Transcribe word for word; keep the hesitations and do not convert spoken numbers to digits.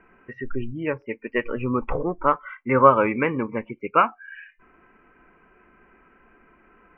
ce que je dis, hein, c'est peut-être, je me trompe, hein, l'erreur est humaine, ne vous inquiétez pas.